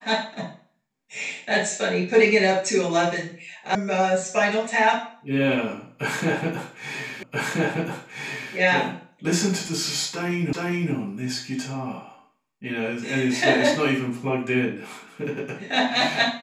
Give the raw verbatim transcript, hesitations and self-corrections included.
That's funny, putting it up to eleven. Um, uh, Spinal Tap? Yeah. Yeah. Listen to the sustain, sustain on this guitar. You know, and it's, it's not even plugged in.